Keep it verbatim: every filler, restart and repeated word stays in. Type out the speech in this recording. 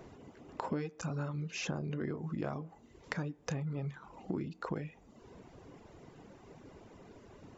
Kue talam shan riu yao kai tang and hui kue.